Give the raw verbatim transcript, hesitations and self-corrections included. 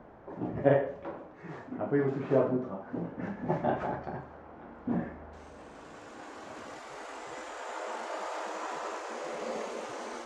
Après, vous touchez à poutre.